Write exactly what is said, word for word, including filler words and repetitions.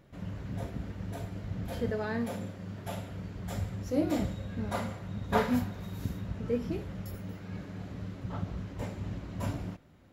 ये दवाएं सही में देखिए देखिए